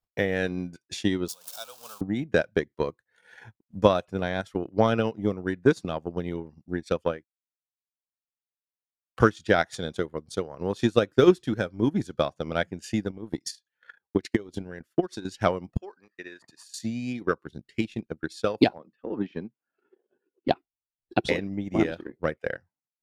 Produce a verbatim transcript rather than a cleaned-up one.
And she was like, I don't want to read that big book. But then I asked her, well, why don't you want to read this novel when you read stuff like Percy Jackson and so forth and so on? Well, she's like, those two have movies about them, and I can see the movies, which goes and reinforces how important it is to see representation of yourself yeah. on television. Yeah, absolutely. And media right there.